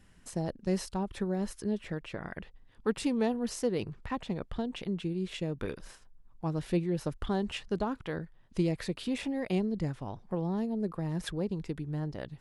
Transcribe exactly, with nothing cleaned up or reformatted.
Set, they stopped to rest in a churchyard, where two men were sitting, patching a Punch and Judy show booth, while the figures of Punch, the doctor, the executioner, and the devil were lying on the grass waiting to be mended.